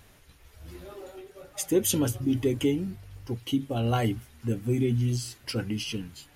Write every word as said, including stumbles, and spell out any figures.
Steps must be taken to keep alive the village's traditions.